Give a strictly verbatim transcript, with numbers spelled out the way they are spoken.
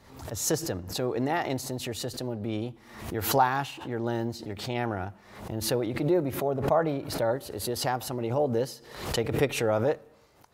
a system. So in that instance, your system would be your flash, your lens, your camera. And so what you can do before the party starts is just have somebody hold this, take a picture of it,